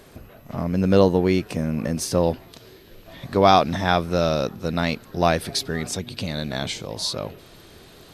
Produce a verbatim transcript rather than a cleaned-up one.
um, in the middle of the week and, and still go out and have the, the nightlife experience like you can in Nashville. So